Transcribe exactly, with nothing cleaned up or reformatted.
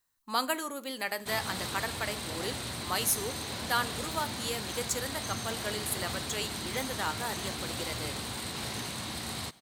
மங்களூருவில் நடந்த அந்த கடற்படை போரில் மைசூர் தான் உருவாக்கிய மிகச்சிறந்த கப்பல்களில் சிலவற்றை இழந்ததாக அறியப்படுகிறது.